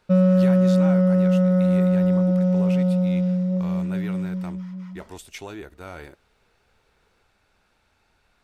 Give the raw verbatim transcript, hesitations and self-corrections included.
Я не знаю, конечно, и я не могу предположить, и, э, наверное, там, я просто человек, да,